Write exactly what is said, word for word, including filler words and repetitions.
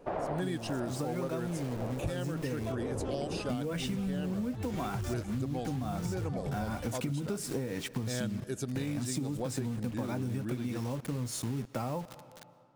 It's miniatures, whether it's camera trickery, it's all shot eu achei in camera muito massa, with the muito massa. Minimal ah, eu fiquei muito é, tipo assim, ansioso pra segunda temporada, eu vi a primeira logo que lançou e tal.